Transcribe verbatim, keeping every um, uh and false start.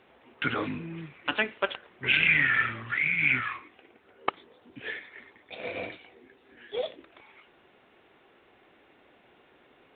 Patrz, patrz.